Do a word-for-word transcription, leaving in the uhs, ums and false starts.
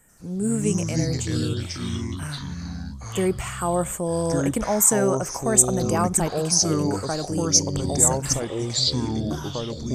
moving, moving energy. energy. Um, very powerful. Very it can also, powerful. of course, on the downside, it can, it can be incredibly impulsive.